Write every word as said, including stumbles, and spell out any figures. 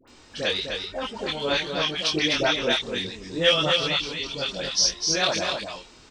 Sei, sei. É um pouco realmente legal pra ele. Eu não sei, isso é legal.